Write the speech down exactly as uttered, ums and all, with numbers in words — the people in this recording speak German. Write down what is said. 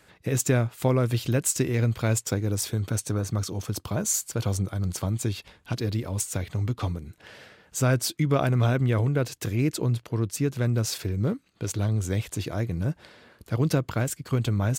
Er ist der vorläufig letzte Ehrenpreisträger des Filmfestivals Max-Ophüls-Preis. zweitausendeinundzwanzig hat er die Auszeichnung bekommen. Seit über einem halben Jahrhundert dreht und produziert Wenders Filme, bislang sechzig eigene, darunter preisgekrönte Meister